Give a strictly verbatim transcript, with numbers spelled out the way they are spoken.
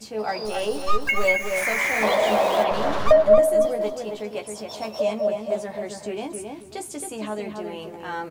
to our day with social emotional learning, and this is where the teacher gets to check in with his or her students just to see how they're doing. Um,